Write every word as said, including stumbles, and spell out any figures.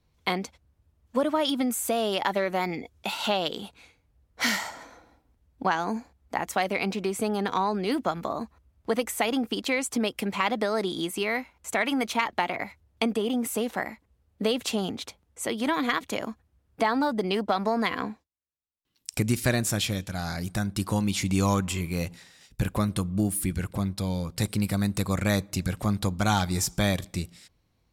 And what do I even say other than, hey? Well, that's why they're introducing an all-new Bumble, with exciting features to make compatibility easier, starting the chat better, and dating safer. They've changed, so you don't have to. Download the new Bumble now. Che differenza c'è tra i tanti comici di oggi che, per quanto buffi, per quanto tecnicamente corretti, per quanto bravi, esperti,